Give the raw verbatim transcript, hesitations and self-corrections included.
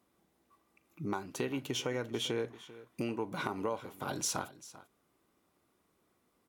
منطقی که شاید بشه اون رو به همراه فلسفه